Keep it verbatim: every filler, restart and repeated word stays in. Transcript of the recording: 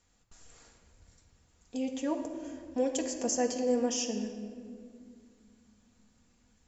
ютуб мультик спасательные машины